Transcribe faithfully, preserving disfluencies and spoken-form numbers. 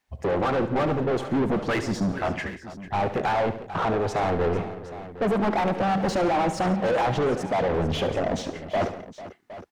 For one of one of the most beautiful places in the country. I I one hundred percent agree. Does it look anything like the show Yellowstone? It actually looks better than the show Yellowstone.